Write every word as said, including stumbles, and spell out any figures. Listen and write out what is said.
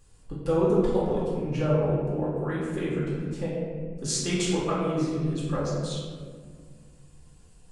But though the public in general bore great favor to the king, the states were uneasy in his presence.